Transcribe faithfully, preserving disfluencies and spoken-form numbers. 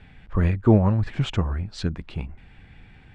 "Pray go on with your story," said the king.